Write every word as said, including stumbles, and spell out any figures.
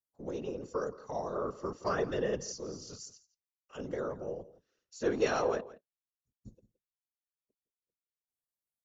waiting for a car for five minutes was just unbearable. So yeah, what